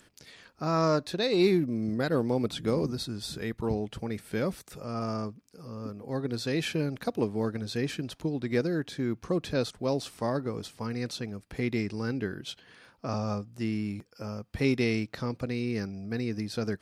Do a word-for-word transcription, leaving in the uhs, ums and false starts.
Uh, today, a matter of moments ago, this is April twenty-fifth, uh, an organization, a couple of organizations pulled together to protest Wells Fargo's financing of payday lenders. Uh, the uh, Payday Company and many of these other